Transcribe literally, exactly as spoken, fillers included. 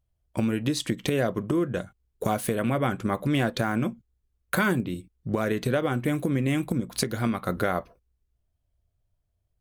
omuri district ya Bududa kwaferamu abantu makumi ataano kandi bwaretera abantu enkumi n'enkumi kutegaho amaka gaabo.